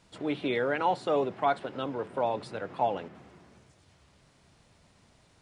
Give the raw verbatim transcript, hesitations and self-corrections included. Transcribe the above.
we hear, and also the approximate number of frogs that are calling.